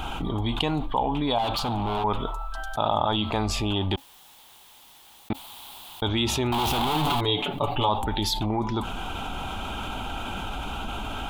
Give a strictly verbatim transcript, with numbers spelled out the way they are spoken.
we can probably add some more. Uh, you can see resim this again to make a cloth pretty smooth look.